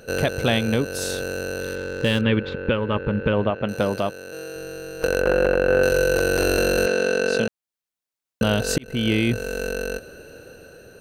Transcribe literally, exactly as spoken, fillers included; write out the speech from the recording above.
kept playing notes, then they would just build up and build up and build up. So the C P U